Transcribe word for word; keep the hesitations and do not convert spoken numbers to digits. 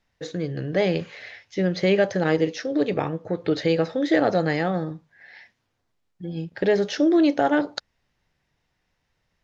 수는 있는데, 지금 제이 같은 아이들이 충분히 많고, 또 제이가 성실하잖아요. 네, 그래서 충분히 따라,